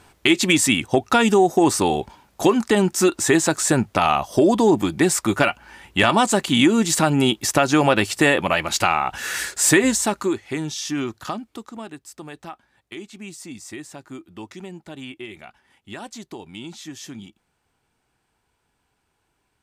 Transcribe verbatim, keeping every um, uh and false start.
エイチビーシー 北海道放送コンテンツ制作センター報道部デスクから山崎裕二さんにスタジオまで来てもらいました。制作編集監督まで務めた エイチビーシー 制作ドキュメンタリー映画ヤジと民主主義